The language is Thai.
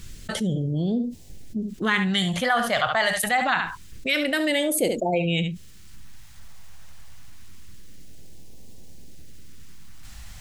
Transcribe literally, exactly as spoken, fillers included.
ถึงวันหนึ่งที่เราเสียไปเราจะได้แบบเนี่ยไม่ต้องไปนั่งเสียใจไง